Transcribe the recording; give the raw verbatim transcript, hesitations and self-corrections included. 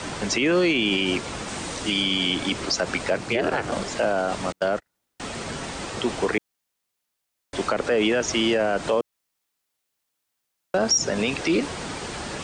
vencido y, y, y pues a picar piedra, ¿no? O sea, mandar tu currículum, tu carta de vida así a todos en LinkedIn